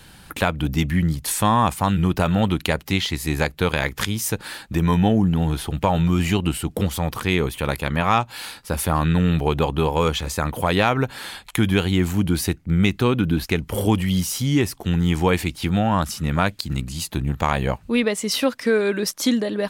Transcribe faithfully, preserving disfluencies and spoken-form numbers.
clap de début ni de fin, afin notamment de capter chez ces acteurs et actrices des moments où ils ne sont pas en mesure de se concentrer sur la caméra. Ça fait un nombre d'heures de rush assez incroyable. Que diriez-vous de cette méthode, de ce qu'elle produit ici? Est-ce qu'on y voit effectivement un cinéma qui n'existe nulle part ailleurs? Oui, bah c'est sûr que le style d'Albert